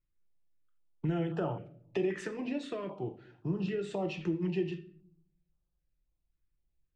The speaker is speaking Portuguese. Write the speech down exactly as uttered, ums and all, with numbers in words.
Não, então, teria que ser um dia só, pô. Um dia só, tipo, um dia de